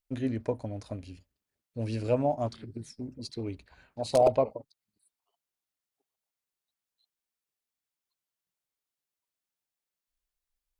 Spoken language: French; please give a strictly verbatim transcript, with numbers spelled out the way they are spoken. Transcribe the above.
dinguerie l'époque qu'on est en train de vivre. On vit vraiment un truc de fou historique. On s'en rend pas compte.